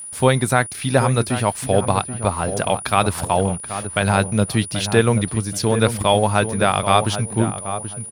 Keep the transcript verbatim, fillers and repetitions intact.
vorhin gesagt, viele vorhin haben natürlich gesagt, auch Vorbehalte, auch, auch gerade Frauen, auch Frauen, weil halt natürlich die Stellung, die Position der Frau halt in der arabischen Kultur